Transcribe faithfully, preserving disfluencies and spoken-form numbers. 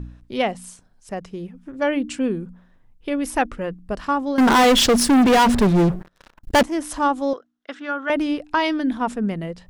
"Yes," said he, "very true. Here we separate, but Havel and I shall soon be after you. That is, Havel, if you are ready, I am in half a minute.